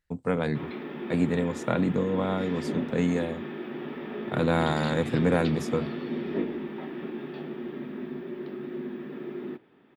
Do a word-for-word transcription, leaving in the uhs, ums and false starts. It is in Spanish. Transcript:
comprar algo. Aquí tenemos sal y todo va, y consulta ahí a, a la enfermera del mesón.